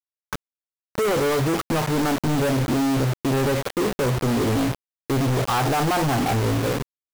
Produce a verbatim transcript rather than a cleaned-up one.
Theodor sucht noch jemanden, der mit ihm das Ziel der Kreta zu nehmen, gegen die Adler Mannheim annehmen will.